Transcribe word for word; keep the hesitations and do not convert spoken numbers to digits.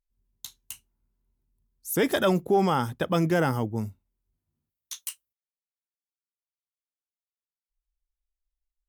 Sai ka ɗan koma ta ɓangaren hagun.